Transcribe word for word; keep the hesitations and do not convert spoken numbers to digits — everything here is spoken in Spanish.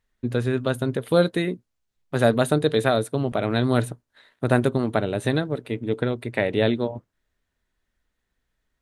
Entonces es bastante fuerte, o sea, es bastante pesado, es como para un almuerzo, no tanto como para la cena, porque yo creo que caería algo.